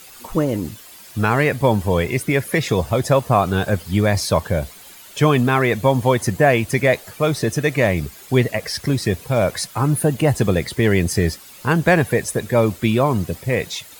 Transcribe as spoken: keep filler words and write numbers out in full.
Quinn. Marriott Bonvoy is the official hotel partner of U S Soccer. Join Marriott Bonvoy today to get closer to the game with exclusive perks, unforgettable experiences, and benefits that go beyond the pitch.